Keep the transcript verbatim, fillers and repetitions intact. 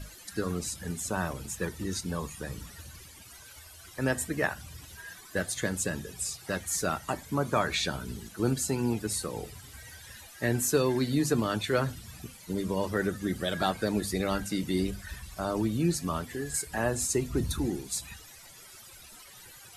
stillness and silence. There is no thing. And that's the gap. That's transcendence. That's uh, Atma Darshan, glimpsing the soul. And so we use a mantra. We've all heard of, we've read about them, we've seen it on T V. Uh, we use mantras as sacred tools.